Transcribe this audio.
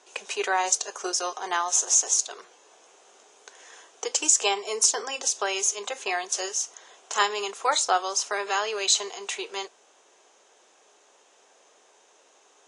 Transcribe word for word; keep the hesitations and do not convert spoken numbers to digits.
computerized occlusal analysis system. The T-scan instantly displays interferences, timing and force levels for evaluation and treatment.